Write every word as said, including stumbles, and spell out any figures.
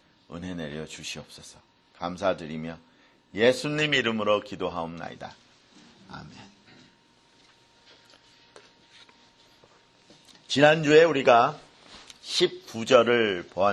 은혜 내려 주시옵소서. 감사드리며 예수님 이름으로 기도하옵나이다. 아멘. 지난주에 우리가 십구 절을 보았습니다.